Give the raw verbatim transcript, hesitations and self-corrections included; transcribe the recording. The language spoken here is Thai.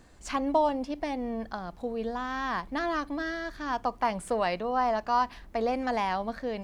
ชั้นบนที่เป็นพูลวิลล่าน่ารักมากค่ะตกแต่งสวยด้วยแล้วก็ไปเล่นมาแล้วเมื่อคืน